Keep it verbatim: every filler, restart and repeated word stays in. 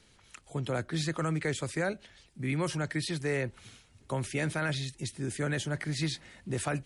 junto a la crisis económica y social, vivimos una crisis de confianza en las instituciones, una crisis de falta